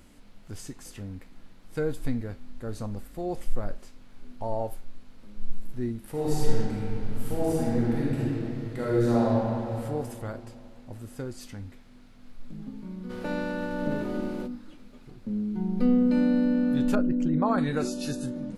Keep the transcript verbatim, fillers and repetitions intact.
the sixth string. Third finger goes on the fourth fret of the fourth string. Fourth finger pinky goes on the fourth fret of the third string. If you're technically minded, that's just a